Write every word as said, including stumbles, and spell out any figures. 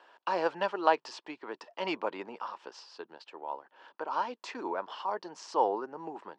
"I have never liked to speak of it to anybody in the office," said Mister Waller, "but I, too, am heart and soul in the movement.